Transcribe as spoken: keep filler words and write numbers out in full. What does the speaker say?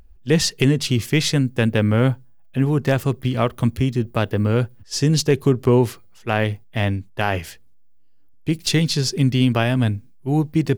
less energy efficient than Damer and would therefore be outcompeted by Damer since they could both fly and dive. Big changes in the environment would be the